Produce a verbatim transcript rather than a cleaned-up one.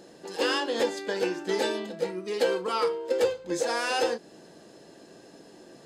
Outer space, then you get a rock beside